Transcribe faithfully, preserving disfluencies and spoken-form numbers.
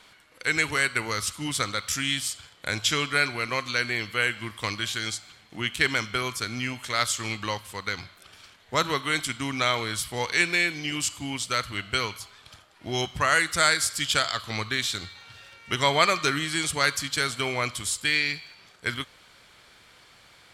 Anywhere there were schools under trees and children were not learning in very good conditions, we came and built a new classroom block for them. What we're going to do now is for any new schools that we built, we'll prioritize teacher accommodation. Because one of the reasons why teachers don't want to stay is because